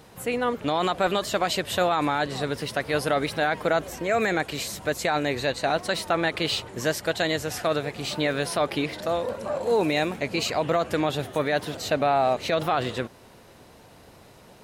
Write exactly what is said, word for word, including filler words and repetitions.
No na pewno trzeba się przełamać, żeby coś takiego zrobić. No ja akurat nie umiem jakichś specjalnych rzeczy, ale coś tam, jakieś zeskoczenie ze schodów jakichś niewysokich, to umiem. Jakieś obroty może w powietrzu, trzeba się odważyć, żeby...